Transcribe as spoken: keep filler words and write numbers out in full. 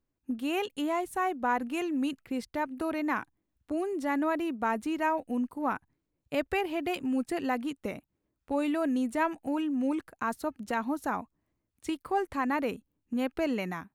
ᱜᱮᱞ ᱮᱭᱟᱭ ᱥᱟᱭ ᱵᱟᱨᱜᱮᱞ ᱢᱤᱛ ᱠᱷᱨᱤᱥᱴᱟᱵᱫᱚ ᱨᱮᱱᱟᱜ ᱯᱩᱱ ᱡᱟᱱᱩᱣᱟᱨᱤ ᱵᱟᱡᱤ ᱨᱟᱣ ᱩᱱᱠᱩᱣᱟᱜ ᱮᱯᱮᱨᱦᱮᱰᱮᱡ ᱢᱩᱪᱟᱹᱫ ᱞᱟᱹᱜᱤᱫᱛᱮ ᱯᱳᱭᱞᱳ ᱱᱤᱡᱟᱢᱼᱩᱞᱼᱢᱩᱞᱠ ᱟᱥᱚᱯᱷ ᱡᱟᱦ ᱥᱟᱣ ᱪᱤᱠᱷᱚᱞ ᱛᱷᱟᱱᱟ ᱨᱮᱭ ᱧᱮᱯᱮᱞ ᱞᱮᱱᱟ ᱾